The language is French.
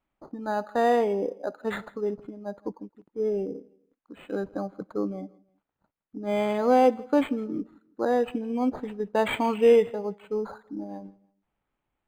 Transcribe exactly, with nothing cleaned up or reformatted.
cinéma après, et après j'ai trouvé le cinéma trop compliqué, et je suis restée en photo, mais... Mais ouais, des fois je me, ouais, je me demande si je vais pas changer et faire autre chose. Mais...